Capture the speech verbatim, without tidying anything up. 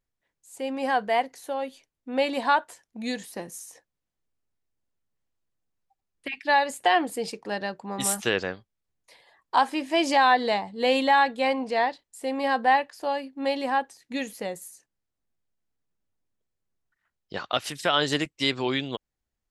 Semiha Berksoy, Melihat Gürses. Tekrar ister misin şıkları okumamı? İsterim. Afife Jale, Leyla Gencer, Semiha Berksoy, Melihat Gürses. Ya Afife Angelik diye bir oyun var.